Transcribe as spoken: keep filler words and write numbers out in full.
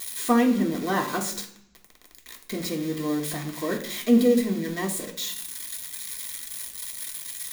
find him at last," continued Lord Fancourt, "and gave him your message."